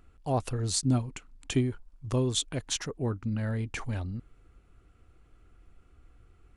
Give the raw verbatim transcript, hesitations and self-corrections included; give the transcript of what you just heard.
Author's note to Those Extraordinary Twins.